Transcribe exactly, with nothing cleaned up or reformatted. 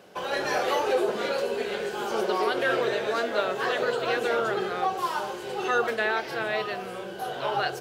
This is the blender where they blend the flavors together and the carbon dioxide and all that stuff.